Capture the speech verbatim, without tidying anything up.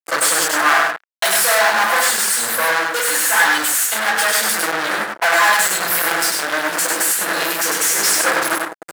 for children. And so my question is twofold. Is it science? And my question to you, or how does it influence your abilities to exist?